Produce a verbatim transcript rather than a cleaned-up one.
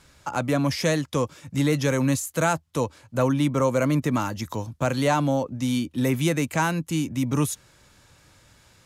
Abbiamo scelto di leggere un estratto da un libro veramente magico. Parliamo di Le vie dei canti di Bruce